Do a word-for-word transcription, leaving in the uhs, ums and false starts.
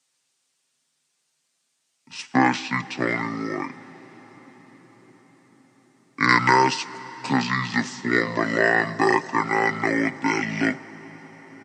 especially Tony White. And that's because he's a former linebacker, and I know what that looked